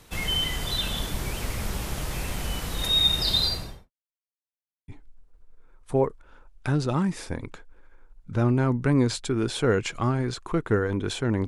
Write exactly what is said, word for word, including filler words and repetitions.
For, as I think, thou now bringest to the search eyes quicker in discerning